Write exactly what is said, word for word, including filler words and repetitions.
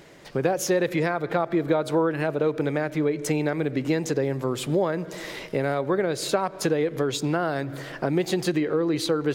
With that said, if you have a copy of God's Word and have it open to Matthew eighteen, I'm going to begin today in verse one, and uh, we're going to stop today at verse nine. I mentioned to the early service